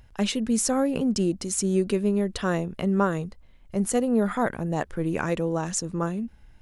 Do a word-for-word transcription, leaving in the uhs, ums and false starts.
I should be sorry indeed to see you giving your time and mind, and setting your heart on that pretty idle lass of mine.